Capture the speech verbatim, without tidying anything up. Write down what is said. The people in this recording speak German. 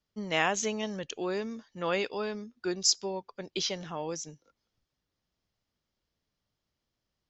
Nersingen mit Ulm, Neu-Ulm, Günzburg und Ichenhausen.